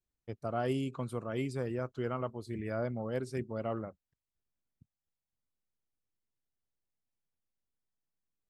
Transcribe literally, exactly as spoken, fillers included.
estar ahí con sus raíces, ellas tuvieran la posibilidad de moverse y poder hablar.